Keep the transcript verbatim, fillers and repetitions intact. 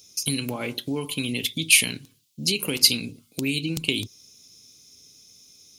in white working in a kitchen, decorating wedding cake.